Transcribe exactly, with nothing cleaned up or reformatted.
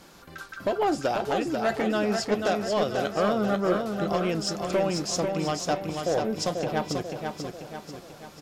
What was that? What I didn't that? recognize what that was. I don't remember an audience throwing something like that before. Something happened.